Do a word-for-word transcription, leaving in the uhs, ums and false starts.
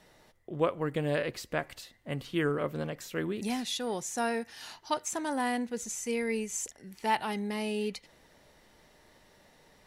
what we're going to expect and hear over the next three weeks. Yeah, sure. So Hot Summer Land was a series that I made